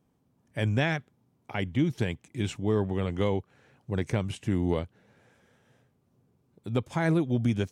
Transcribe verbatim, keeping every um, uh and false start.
And that, I do think, is where we're going to go when it comes to uh, the pilot will be the